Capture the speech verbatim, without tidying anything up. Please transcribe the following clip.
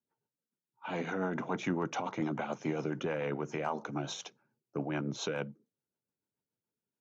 I heard what you were talking about the other day with the alchemist, the wind said.